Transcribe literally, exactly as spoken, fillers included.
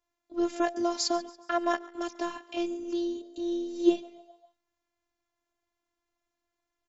Wilfred Lawson amat mata N I I